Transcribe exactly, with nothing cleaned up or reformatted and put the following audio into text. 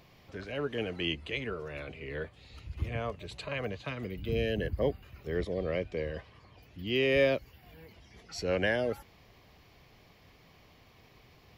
If there's ever going to be a gator around here, you know, just time and time and again, and oh, there's one right there. Yeah. So now